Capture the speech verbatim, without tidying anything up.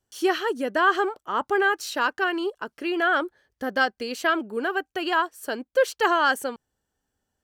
ह्यः यदाहम् आपणात् शाकानि अक्रीणाम् तदा तेषां गुणवत्तया सन्तुष्टः आसम्।